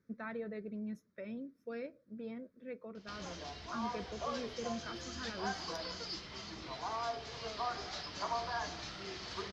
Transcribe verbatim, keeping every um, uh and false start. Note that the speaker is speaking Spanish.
Comentario de Greenspan fue bien recordado, aunque pocos hicieron caso a la vista.